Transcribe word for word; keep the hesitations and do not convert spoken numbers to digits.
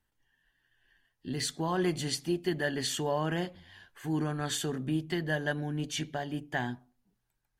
Le scuole gestite dalle suore furono assorbite dalla municipalità.